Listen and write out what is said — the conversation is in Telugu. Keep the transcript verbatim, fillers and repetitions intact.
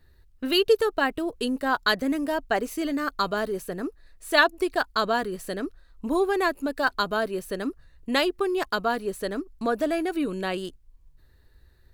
వీటితో పాటు ఇంకా అదనంగా పరిశీలనా అబార్యసనం, శాబ్దిక అబార్యసనం, భూవనాత్మక అబార్యసనం, నైపుణ్య అబార్యసనం మొదలైనవి ఉన్నాయి.